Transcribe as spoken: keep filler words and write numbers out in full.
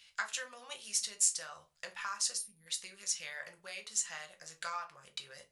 After a moment he stood still, and passed his fingers through his hair and waved his head as a god might do it.